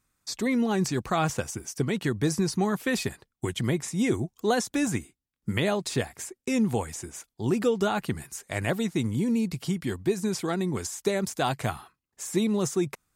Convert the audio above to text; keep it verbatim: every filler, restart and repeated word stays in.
streamlines your processes to make your business more efficient, which makes you less busy. Mail checks, invoices, legal documents, and everything you need to keep your business running with Stamps dot com. Seamlessly